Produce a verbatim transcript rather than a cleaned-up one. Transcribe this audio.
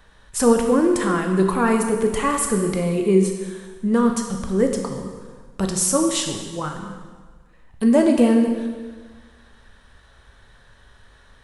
So at one time, the cry is that the task of the day is not a political, but a social one. And then again,